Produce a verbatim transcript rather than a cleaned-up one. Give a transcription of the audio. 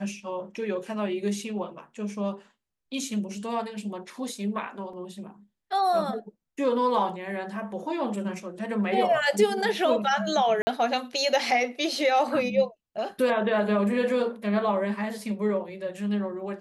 的时候就有看到一个新闻嘛，就说疫情不是都要那个什么出行码那种东西嘛，然后嗯，就有那种老年人他不会用智能手机，他就没对呀，有嘛，就那时候把老人好像逼的还必须要会用。对啊，对啊，对啊，我就觉得就感觉老人还是挺不容易的，就是那种如果